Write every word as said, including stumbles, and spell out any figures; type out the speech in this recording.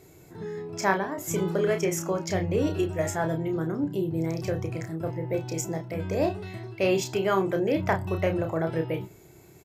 చాలా సింపుల్గా చేసుకోవచ్చండి ఈ ప్రసాదంని. మనం ఈ వినాయక చవితికి కనుక ప్రిపేర్ చేసినట్టయితే టేస్టీగా ఉంటుంది, తక్కువ టైంలో కూడా ప్రిపేర్